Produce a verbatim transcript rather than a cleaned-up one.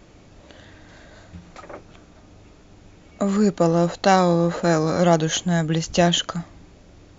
выпала в tower of hell радужная блестяшка